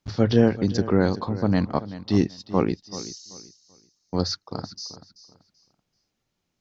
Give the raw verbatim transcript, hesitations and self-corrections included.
A further integral component of this policy was class.